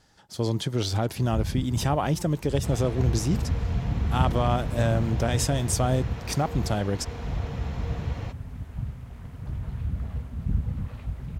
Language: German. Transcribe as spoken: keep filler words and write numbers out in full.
Das war so ein typisches Halbfinale für ihn. Ich habe eigentlich damit gerechnet, dass er Rune besiegt, aber ähm, da ist er in zwei knappen Tiebreaks.